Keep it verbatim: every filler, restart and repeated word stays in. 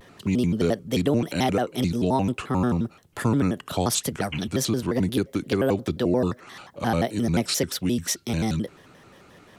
meaning that they don't add up any long-term permanent cost to government. This is, we're going to get, the, get it out the door uh, in the next six weeks, and